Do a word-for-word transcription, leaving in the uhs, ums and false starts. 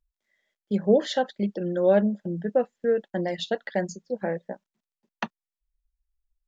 Die Hofschaft liegt im Norden von Wipperfürth an der Stadtgrenze zu Halver.